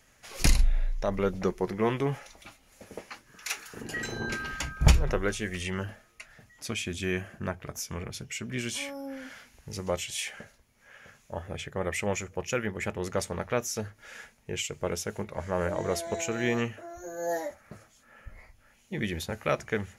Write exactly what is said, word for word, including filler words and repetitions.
tablet do podglądu. Na tablecie widzimy, co się dzieje na klatce. Możemy sobie przybliżyć, zobaczyć. O, da się kamera przełączy w podczerwień, bo światło zgasło na klatce. Jeszcze parę sekund. O, mamy obraz podczerwieni. I widzimy sobie klatkę.